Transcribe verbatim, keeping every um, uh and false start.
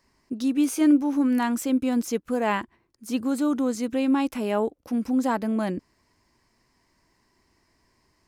गिबिसिन बुहुमनां चेम्पियनशिपफोरा जिगुजौ द'जिब्रै मायथाइयाव खुंफुंजादोंमोन।